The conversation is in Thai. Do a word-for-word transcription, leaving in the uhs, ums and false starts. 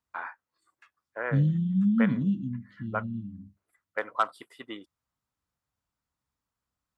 อา เออ อืเป็น ม โอเค แล้ว เป็นความคิดที่ดี